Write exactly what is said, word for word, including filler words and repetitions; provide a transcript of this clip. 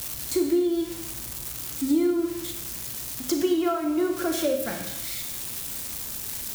to be you, to be your new crochet friend.